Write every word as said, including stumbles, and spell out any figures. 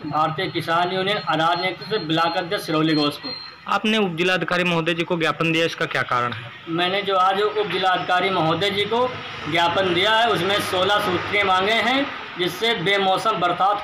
भारतीय किसान यूनियन आधार नेतृत्व ब्लॉक अध्यक्ष सिरौली घोष को। आपने उप जिलाधिकारी महोदय जी को ज्ञापन दिया, इसका क्या कारण है? मैंने जो आज उप जिलाधिकारी महोदय जी को ज्ञापन दिया है उसमें सोलह सूत्रीय मांगे हैं, जिससे बेमौसम बरसात